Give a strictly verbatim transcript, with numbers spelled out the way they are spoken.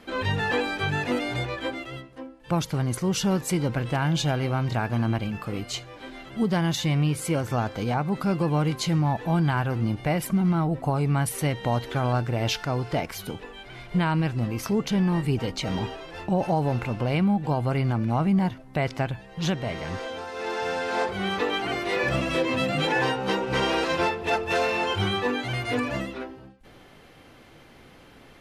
Poštovani slušaoci, dobar dan, želi vam Dragana Marinković. U današnjoj emisiji od Zlata jabuka govorit ćemo o narodnim pesmama u kojima se potkrala greška u tekstu. Namerno ili slučajno, vidjet ćemo. O ovom problemu govori nam novinar Petar Žebeljan.